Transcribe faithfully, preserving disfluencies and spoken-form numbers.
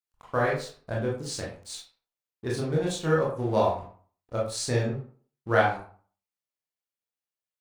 Christ and of the saints, is a minister of the law, of sin, wrath,